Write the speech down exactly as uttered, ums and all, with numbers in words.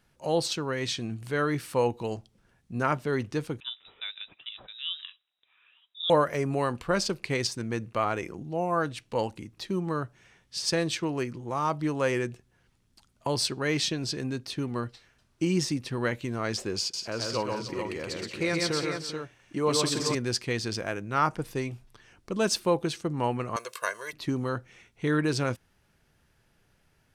ulceration, very focal, not very difficult. Or a more impressive case in the mid-body, large, bulky tumor, centrally lobulated, ulcerations in the tumor. Easy to recognize this as, as going to be a gastric cancer. cancer. You also can see in this case as adenopathy. But let's focus for a moment on the primary tumor. Here it is on a